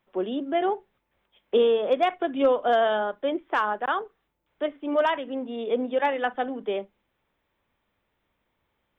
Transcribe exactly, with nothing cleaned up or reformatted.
libero e, ed è proprio eh, pensata per stimolare quindi e migliorare la salute